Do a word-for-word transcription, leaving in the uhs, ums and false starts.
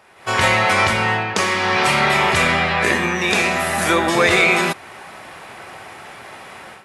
Beneath the waves.